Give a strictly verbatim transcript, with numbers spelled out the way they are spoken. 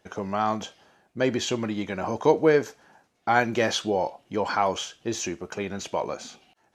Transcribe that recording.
come round, maybe somebody you're going to hook up with, and guess what? Your house is super clean and spotless.